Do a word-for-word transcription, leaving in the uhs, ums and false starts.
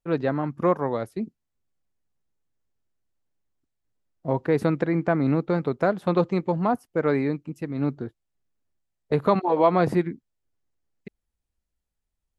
Lo llaman prórroga, ¿sí? Ok, son treinta minutos en total. Son dos tiempos más, pero dividido en quince minutos. Es como, vamos a decir,